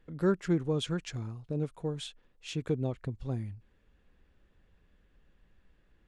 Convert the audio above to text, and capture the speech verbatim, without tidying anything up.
Gertrude was her child, and of course she could not complain.